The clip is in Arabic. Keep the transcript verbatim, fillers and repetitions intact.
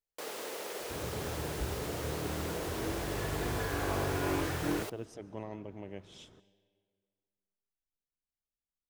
انت لسه الجون عندك ما جاش.